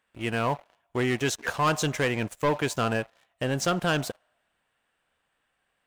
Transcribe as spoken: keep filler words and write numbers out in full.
you know, where you're just concentrating and focused on it. And then sometimes